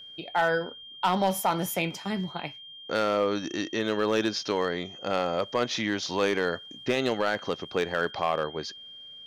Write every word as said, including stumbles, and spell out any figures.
are almost on the same timeline. Uh, in a related story, uh, a bunch of years later, Daniel Radcliffe, who played Harry Potter, was